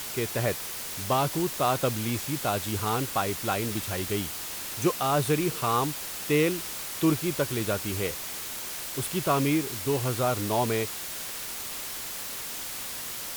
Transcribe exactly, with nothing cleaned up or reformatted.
کے تحت باکو تا تبلیسی تا جیحان پائپ لائن بچھائی گئی جو آذری خام تیل ترکی تک لے جاتی ہے اس کی تعمیر دو ہزار نو میں